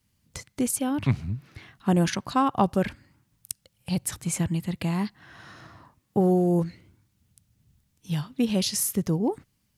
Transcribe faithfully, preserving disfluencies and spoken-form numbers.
dieses Jahr. Mhm. Habe ich auch schon gehabt, aber hat sich dieses Jahr nicht ergeben. Und ja, wie hast du es denn da?